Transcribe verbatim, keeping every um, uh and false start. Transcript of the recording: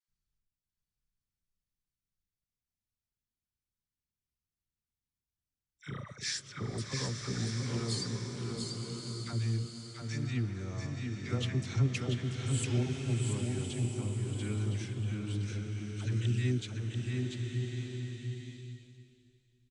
Ya işte o taraflarımızı biraz biraz hani ne diyeyim ya gerçekten çok zor konular gerçekten üzerine düşündüğümüzde hani milliyetçi milliyetçi